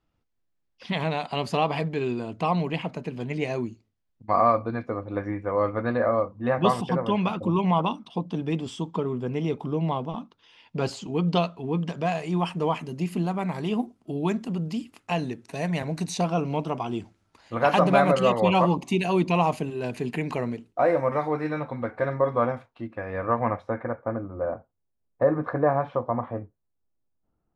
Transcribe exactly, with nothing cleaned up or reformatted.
انا انا بصراحه بحب الطعم والريحه بتاعت الفانيليا قوي. ما اه الدنيا بتبقى في اللذيذة، هو الفانيليا اه ليها بص طعم كده بس. حطهم بقى كلهم مع بعض، حط البيض والسكر والفانيليا كلهم مع بعض بس، وابدا وابدا بقى ايه، واحده واحده ضيف اللبن عليهم، وانت بتضيف قلب، فاهم يعني؟ ممكن تشغل المضرب عليهم لغاية لحد لما بقى ما يعمل تلاقي في رغوة رغوه صح؟ كتير قوي طالعه في ال- في الكريم كراميل. ايوه، ما الرغوة دي اللي انا كنت بتكلم برضو عليها في الكيكة، هي الرغوة نفسها كده بتعمل، هي اللي بتخليها هشة وطعمها حلو.